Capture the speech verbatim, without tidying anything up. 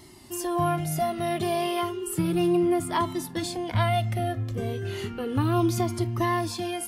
It's a warm summer day, I'm sitting in this office wishing I could play. My mom starts to cry, she is